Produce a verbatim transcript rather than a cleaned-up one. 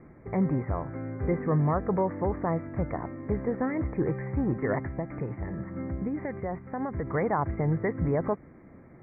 and diesel. This remarkable full-size pickup is designed to exceed your expectations. These are just some of the great options this vehicle